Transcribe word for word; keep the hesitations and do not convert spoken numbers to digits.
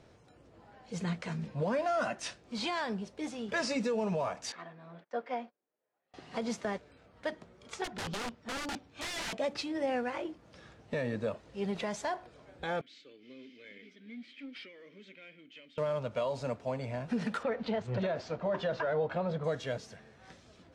He's not coming. Why not? He's young. He's busy. Busy doing what? I don't know. It's okay. I just thought, but it's not biggie. I mean, I got you there, right? Yeah, you do. You gonna dress up? Absolutely. He's a minstrel. Sure. Who's a guy who jumps around on the bells in a pointy hat? The court jester. Yes, a court jester. I will come as a court jester.